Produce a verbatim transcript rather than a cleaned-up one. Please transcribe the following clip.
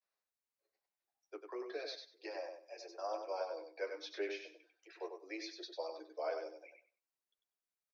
The protest began as a non-violent demonstration before police responded violently.